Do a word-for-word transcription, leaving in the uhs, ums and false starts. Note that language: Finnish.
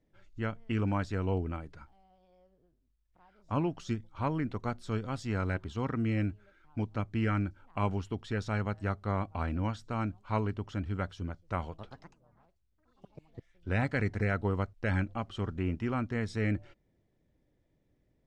ja ilmaisia lounaita. Aluksi hallinto katsoi asiaa läpi sormien, mutta pian avustuksia saivat jakaa ainoastaan hallituksen hyväksymät tahot. Lääkärit reagoivat tähän absurdiin tilanteeseen